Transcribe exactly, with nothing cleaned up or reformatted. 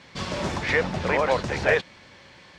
Ship reporting.